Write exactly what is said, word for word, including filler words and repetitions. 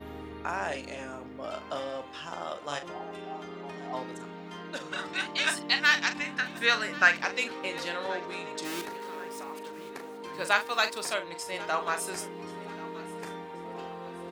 I am uh, uh pow- like all the time. It's, and I, I think the feeling, like I think in general we do, because I feel like to a certain extent though my sister,